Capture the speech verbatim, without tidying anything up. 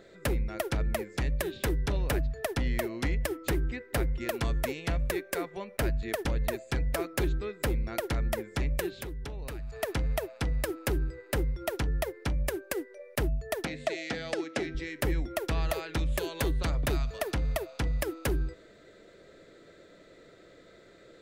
vem na camisinha de chocolate. Piuí, tic-tac, novinha fica à vontade. Pode sentar gostosinho na camisinha de chocolate. Esse é o D J Bill, baralho só lança brava.